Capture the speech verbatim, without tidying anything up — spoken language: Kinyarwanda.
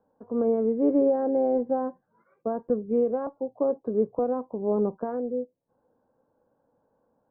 kumenya Bibiliya neza watubwira kuko tubikora ku buntu kandi